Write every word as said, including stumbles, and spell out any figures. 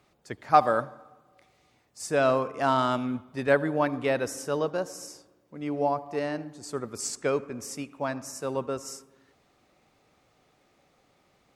to cover. So, um, did everyone get a syllabus when you walked in? Just sort of a scope and sequence syllabus.